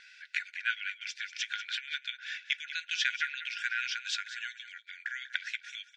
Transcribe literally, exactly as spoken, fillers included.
que dominaba la industria musical en ese momento, y por tanto se abrieron otros géneros en desarrollo como el punk rock, el hip hop,